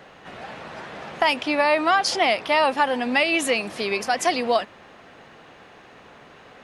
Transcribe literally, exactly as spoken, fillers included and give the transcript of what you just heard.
Thank you very much, Nick. Yeah, we've had an amazing few weeks, but I tell you what,